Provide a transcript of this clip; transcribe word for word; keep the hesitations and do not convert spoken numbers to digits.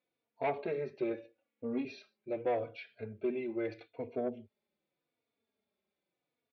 After his death, Maurice LaMarche and Billy West performed.